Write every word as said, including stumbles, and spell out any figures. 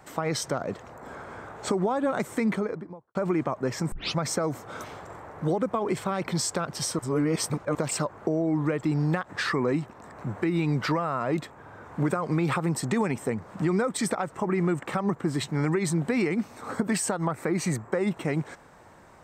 fire started. So why don't I think a little bit more cleverly about this and think to myself, what about if I can start to sort of erase that are already naturally being dried without me having to do anything? You'll notice that I've probably moved camera position, and the reason being, this side of my face is baking.